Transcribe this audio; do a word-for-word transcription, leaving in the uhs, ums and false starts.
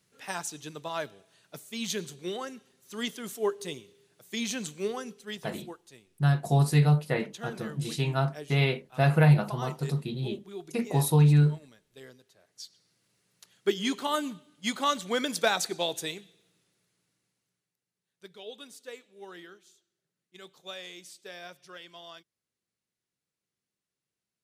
passage in the Bible. Ephesians one, three through fourteen. Ephesians one, three through fourteen. な洪水が起きたり、あと地震があって、ライフラインが止まったときに、結構そういう。But UConn, UConn's women's basketball team, the Golden State Warriors, you know, Clay, Steph, Draymond,